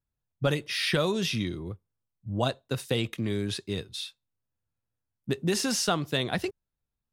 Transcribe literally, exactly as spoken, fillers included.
but it shows you what the fake news is. This is something, I think